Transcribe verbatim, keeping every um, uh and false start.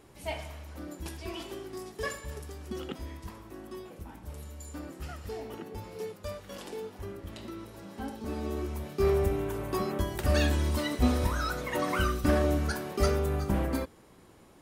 Sit. Judy. Okay, fine.